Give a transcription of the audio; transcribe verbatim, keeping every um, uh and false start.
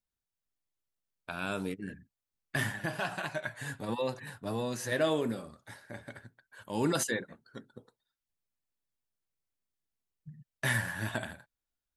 Ah, mira. Vamos, vamos cero uno. O uno cero.